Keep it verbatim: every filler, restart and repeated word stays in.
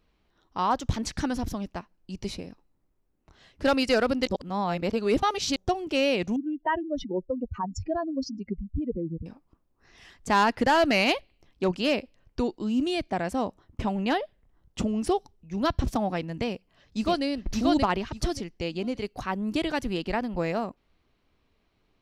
아주 반칙하면서 합성했다. 이 뜻이에요. 그럼 이제 여러분들이 왜 파미시 어떤 게 룰을 따른 것이고 어떤 게 반칙을 하는 것인지 그 디테일을 배우게 돼요. 자, 그 다음에 여기에 또 의미에 따라서 병렬, 종속, 융합 합성어가 있는데 이거는 두 이거는, 말이 합쳐질 때 얘네들의 관계를 가지고 얘기를 하는 거예요.